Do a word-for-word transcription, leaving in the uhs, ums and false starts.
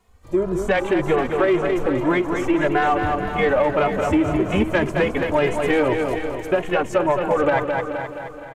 Student section's going crazy. It's been great to see them out here to open up the season. The defense taking place too, especially on some of our quarterback.